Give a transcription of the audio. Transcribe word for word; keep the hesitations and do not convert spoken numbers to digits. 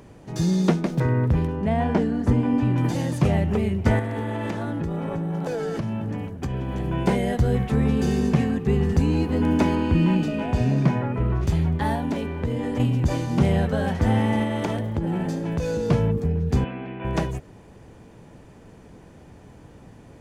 Now losing you has got me down, boy. I never dreamed you'd believe in me. I make believe it never happened. That's